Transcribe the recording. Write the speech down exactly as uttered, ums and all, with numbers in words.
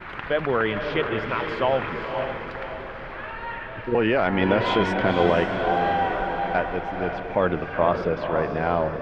February and shit is not solved. Well, yeah, I mean, that's just kind of like, it's, it's part of the process right now.